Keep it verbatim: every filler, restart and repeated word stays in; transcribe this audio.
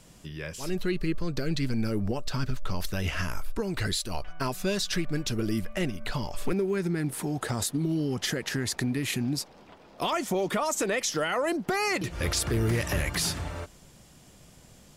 Yes. One in three people don't even know what type of cough they have. BronchoStop, our first treatment to relieve any cough. When the weathermen forecast more treacherous conditions, I forecast an extra hour in bed! Xperia X.